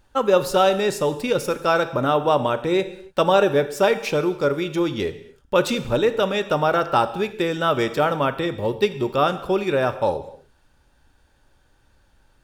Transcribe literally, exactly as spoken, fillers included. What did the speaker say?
આ વ્યવસાયને સૌથી અસરકારક બનાવવા માટે તમારે વેબસાઇટ શરૂ કરવી જોઈએ. પછી ભલે તમે તમારા તાત્વિક તેલના વેચાણ માટે ભૌતિક દુકાન ખોલી રહ્યા હોવ.